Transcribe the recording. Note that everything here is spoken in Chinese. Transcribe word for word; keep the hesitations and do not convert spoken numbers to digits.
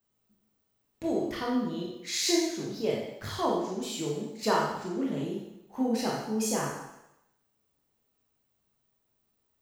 步汤泥，身如燕，靠如熊，掌如雷，忽上忽下。